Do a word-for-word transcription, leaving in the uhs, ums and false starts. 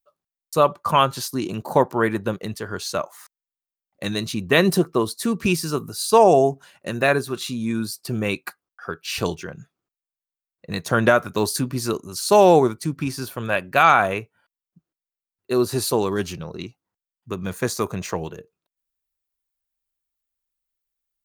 subconsciously incorporated them into herself. And then she then took those two pieces of the soul, and that is what she used to make her children. And it turned out that those two pieces of the soul were the two pieces from that guy. It was his soul originally, but Mephisto controlled it.